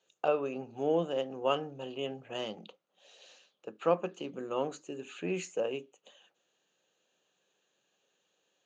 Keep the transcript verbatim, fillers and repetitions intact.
owing more than one million rand. The property belongs to the Free State